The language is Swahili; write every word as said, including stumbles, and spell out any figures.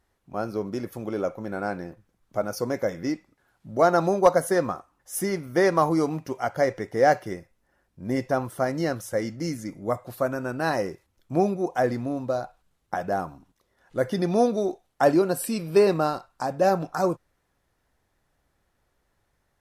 Mwanzo mbili fungu la kumi na nane panasomeka hivi: Bwana Mungu akasema, si vema huyo mtu akae peke yake, nitamfanyia msaidizi wa kufanana naye. Mungu alimuumba Adamu, lakini Mungu aliona si vema Adamu au